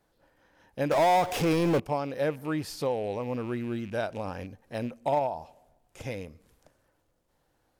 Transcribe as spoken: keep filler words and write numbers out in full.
And awe came upon every soul. I want to reread that line. And awe came.